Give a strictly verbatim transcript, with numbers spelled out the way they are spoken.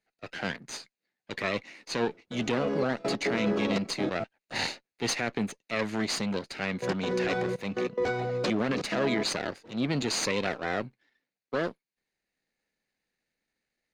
occurrence. Okay, so you don't want to try and get into a this happens every single time for me type of thinking. You want to tell yourself, and even just say it out loud, well,